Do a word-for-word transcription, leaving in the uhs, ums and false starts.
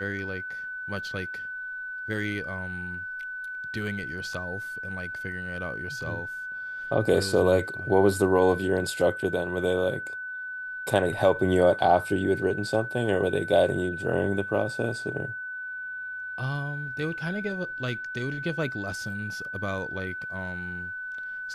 very like much like very um doing it yourself and like figuring it out yourself. Okay, Really so like like what was the role of your instructor then? Were they like kind of helping you out after you had written something, or were they guiding you during the process, or? um they would kind of give like they would give like lessons about like um